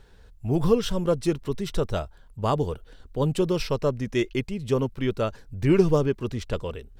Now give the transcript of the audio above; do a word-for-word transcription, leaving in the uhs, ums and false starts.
মুঘল সাম্রাজ্যের প্রতিষ্ঠাতা বাবর পঞ্চদশ শতাব্দীতে এটির জনপ্রিয়তা দৃঢ়ভাবে প্রতিষ্ঠা করেন।